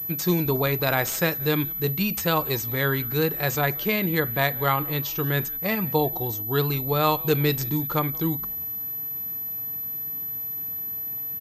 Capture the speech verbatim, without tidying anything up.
tuned the way that I set them. The detail is very good as I can hear background instruments and vocals really well. The mids do come through